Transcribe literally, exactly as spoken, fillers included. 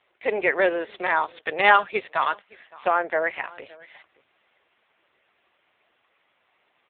couldn't get rid of this mouse, but now he's gone, so I'm very happy.